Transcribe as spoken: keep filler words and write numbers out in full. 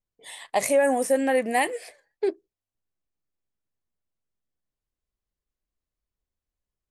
اخيرا وصلنا لبنان.